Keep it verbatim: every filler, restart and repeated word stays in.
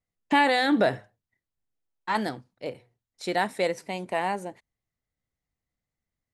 Caramba! Ah, não. É. Tirar férias, ficar em casa.